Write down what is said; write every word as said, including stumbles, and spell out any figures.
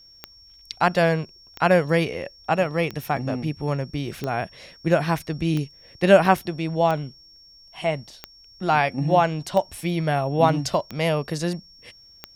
I don't I don't rate it. I don't rate the fact mm. that people want to beef. Like, we don't have to be, they don't have to be one head, like mm-hmm. one top female, one mm. top male, because there's